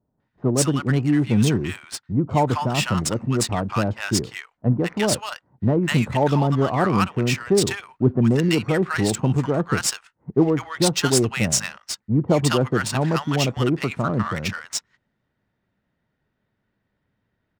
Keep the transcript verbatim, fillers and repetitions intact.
Celebrity, Celebrity interviews, interviews or news, you call, you the, call shots the shots on what's in your podcast, podcast queue. And guess, and guess what? what? Now you now can you call, call them on your auto insurance, insurance too, with the Name Your Price tool from Progressive. Progressive. It works, it works just, just the way it sounds. sounds. You tell, you tell Progressive how much you want to pay for car insurance. insurance.